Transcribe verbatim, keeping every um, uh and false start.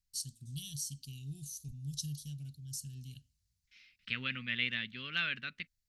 desayuné, así que uff, con mucha energía para comenzar el día. Qué bueno, me alegra. Yo la verdad te